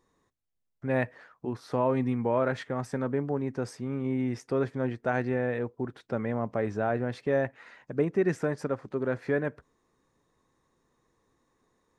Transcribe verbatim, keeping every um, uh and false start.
né? O sol indo embora, acho que é uma cena bem bonita assim, e toda final de tarde é, eu curto também uma paisagem, acho que é, é bem interessante essa da fotografia, né?